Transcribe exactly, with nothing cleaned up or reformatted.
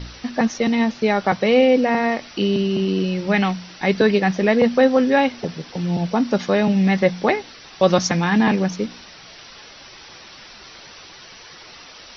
canciones así a capela y bueno, ahí tuve que cancelar y después volvió a este, pues como, ¿cuánto fue? ¿Un mes después? ¿O dos semanas? Algo así.